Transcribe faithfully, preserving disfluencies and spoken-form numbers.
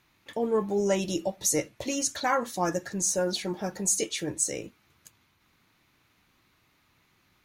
Honourable lady opposite, please clarify the concerns from her constituency.